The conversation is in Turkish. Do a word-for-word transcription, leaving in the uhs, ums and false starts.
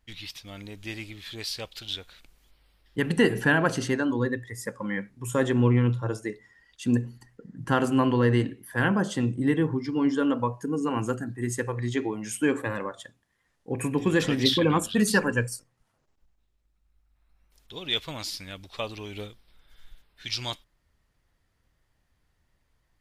Büyük ihtimalle deli gibi pres yaptıracak. Ya bir de Fenerbahçe şeyden dolayı da pres yapamıyor. Bu sadece Mourinho'nun tarzı değil. Şimdi tarzından dolayı değil. Fenerbahçe'nin ileri hücum oyuncularına baktığımız zaman zaten pres yapabilecek oyuncusu da yok Fenerbahçe'nin. otuz dokuz Yok, yaşında Dzeko ile Tadiş'le nasıl pres başlasın. yapacaksın? Doğru, yapamazsın ya bu kadroyla hücum